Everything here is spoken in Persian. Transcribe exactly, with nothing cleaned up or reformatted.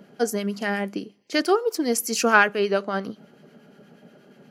باز نمی کردی؟ چطور میتونستی شوهر پیدا کنی؟